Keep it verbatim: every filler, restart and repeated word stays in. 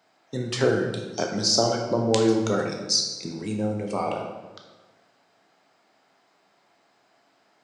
Interred at Masonic Memorial Gardens in Reno, Nevada.